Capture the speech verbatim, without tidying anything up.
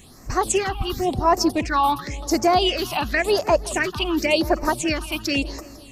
Pattaya People Party Patrol. Today is a very exciting day for Pattaya City.